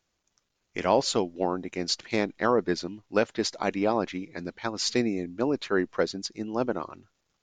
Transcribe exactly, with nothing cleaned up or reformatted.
It also warned against pan-Arabism, leftist ideology and the Palestinian military presence in Lebanon.